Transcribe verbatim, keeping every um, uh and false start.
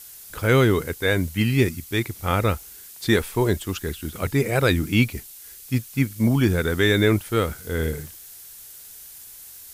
kræver jo, at der er en vilje i begge parter til at få en tostatsløsning, og det er der jo ikke. De, de muligheder, der er ved, jeg nævnte før, øh,